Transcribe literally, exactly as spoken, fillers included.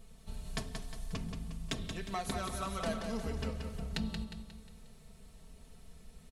Get myself some of that Cuban.